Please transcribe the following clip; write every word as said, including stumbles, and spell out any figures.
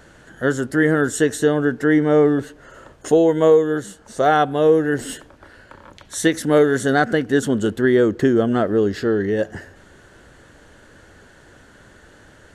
There's a three hundred six cylinder, three motors, four motors, five motors, six motors, and I think this one's a three oh two. I'm not really sure yet.